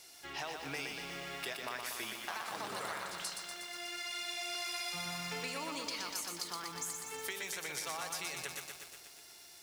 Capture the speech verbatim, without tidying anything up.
Help me get my feet back on the ground. We all need help sometimes. Feelings of anxiety and depression.